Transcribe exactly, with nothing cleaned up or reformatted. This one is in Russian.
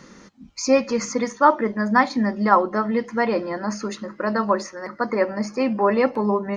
Все эти средства предназначены для удовлетворения насущных продовольственных потребностей более полумиллиона человек.